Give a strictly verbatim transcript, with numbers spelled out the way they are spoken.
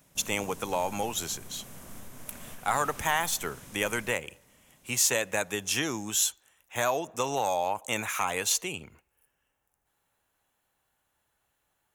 understand what the law of Moses is. I heard a pastor the other day. He said that the Jews held the law in high esteem.